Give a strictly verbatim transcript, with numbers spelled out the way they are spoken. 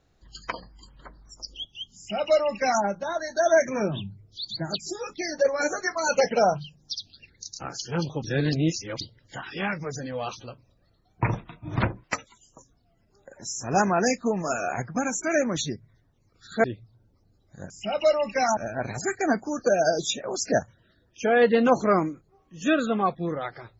صبر وکړه دا دې درکړم دا څوک یې دروازه دې ماته کړه اکرم خو دل نیست یو تحریک بزنی واخلم سلام علیکم اکبر ستړی مشي صبر وکړه راځه کنه کور ته چای وڅښه چای دې نه خورم ژر زما پور راکړه